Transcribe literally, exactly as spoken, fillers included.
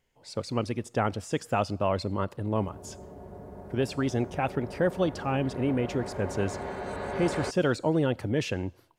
So sometimes it gets down to six thousand dollars a month in low months. For this reason, Catherine carefully times any major expenses, pays for sitters only on commission,